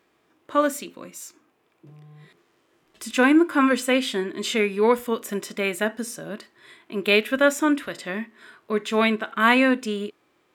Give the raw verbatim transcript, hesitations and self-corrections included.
Policy Voice. To join the conversation and share your thoughts in today's episode, engage with us on Twitter or join the I O D